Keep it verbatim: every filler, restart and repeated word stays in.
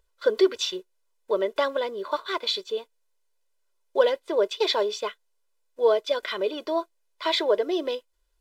很对不起，我们耽误了你画画的时间。我来自我介绍一下，我叫卡梅利多，她是我的妹妹。